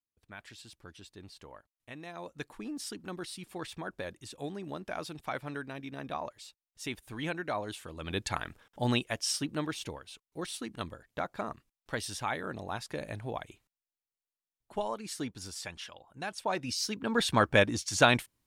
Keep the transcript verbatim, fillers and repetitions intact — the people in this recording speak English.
with mattresses purchased in-store. And now, the Queen Sleep Number C four Smart Bed is only one thousand five hundred ninety-nine dollars. Save three hundred dollars for a limited time, only at Sleep Number stores or sleep number dot com. Prices higher in Alaska and Hawaii. Quality sleep is essential, and that's why the Sleep Number Smart Bed is designed